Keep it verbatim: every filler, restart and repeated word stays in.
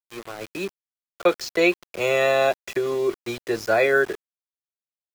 my East cooked steak and to the desired